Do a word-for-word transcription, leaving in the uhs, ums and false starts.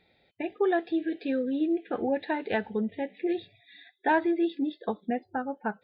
Spekulative Theorien verurteilt er grundsätzlich, da sie sich nicht auf messbare Fakten